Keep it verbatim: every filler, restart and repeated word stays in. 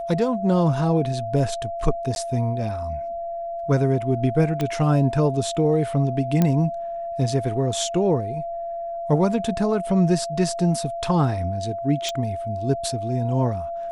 I don't know how it is best to put this thing down. Whether it would be better to try and tell the story from the beginning, as if it were a story, or whether to tell it from this distance of time as it reached me from the lips of Leonora,